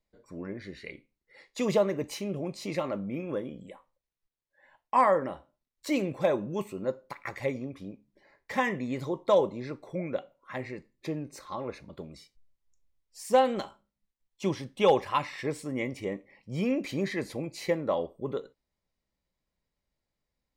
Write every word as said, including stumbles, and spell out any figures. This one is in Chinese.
主人是谁，就像那个青铜器上的铭文一样。二呢，尽快无损的打开银瓶，看里头到底是空的还是真藏了什么东西。三呢，就是调查十四年前银瓶是从千岛湖的